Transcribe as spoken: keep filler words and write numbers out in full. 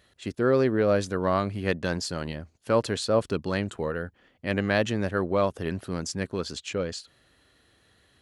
She thoroughly realized the wrong he had done Sonia, felt herself to blame toward her, and imagined that her wealth had influenced Nicholas's choice.